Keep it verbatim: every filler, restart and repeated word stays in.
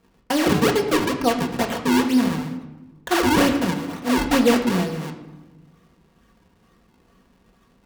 Ale kompletnie kompletnie kompletnie